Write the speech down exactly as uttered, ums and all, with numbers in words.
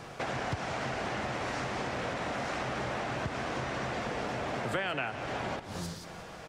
Werner.